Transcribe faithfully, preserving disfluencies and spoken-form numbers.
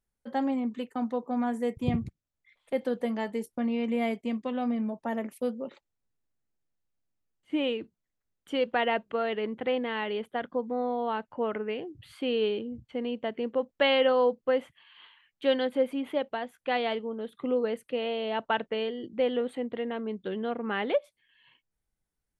también implica un poco más de tiempo, que tú tengas disponibilidad de tiempo, lo mismo para el fútbol. Sí, sí, para poder entrenar y estar como acorde, sí, se necesita tiempo, pero pues yo no sé si sepas que hay algunos clubes que aparte del- de los entrenamientos normales,